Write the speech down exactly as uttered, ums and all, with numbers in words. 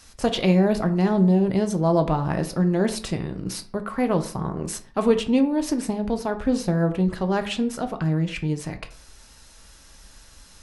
Such airs are now known as lullabies or nurse tunes or cradle songs, of which numerous examples are preserved in collections of Irish music.